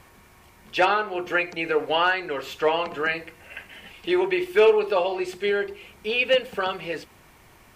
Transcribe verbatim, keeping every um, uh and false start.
John will drink neither wine nor strong drink. He will be filled with the Holy Spirit even from his